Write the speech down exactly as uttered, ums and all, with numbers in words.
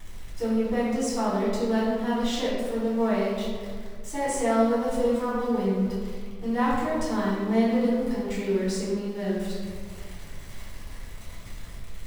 So he begged his father to let him have a ship for the voyage, set sail with a favorable wind, and after a time landed in the country where Signy lived.